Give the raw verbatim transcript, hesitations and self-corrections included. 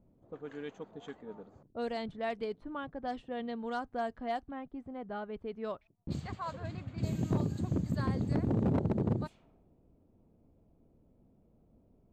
Mustafa Hoca'ya çok teşekkür ederiz. Öğrenciler de tüm arkadaşlarını Murat Dağı Kayak Merkezi'ne davet ediyor. İlk defa böyle bir deneyimim oldu. Çok güzeldi.